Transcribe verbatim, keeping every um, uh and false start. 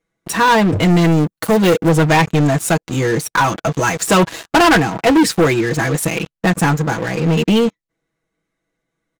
time, and then COVID was a vacuum that sucked years out of life. So, but I don't know, at least four years, I would say. That sounds about right. Maybe.